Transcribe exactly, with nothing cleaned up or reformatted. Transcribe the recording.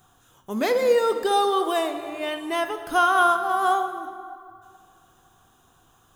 Or maybe you'll go away and never call.